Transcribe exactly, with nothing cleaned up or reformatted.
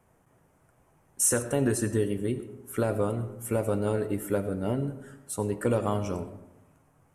Certains de ces dérivés, flavones, flavonols et flavonones, sont des colorants jaunes.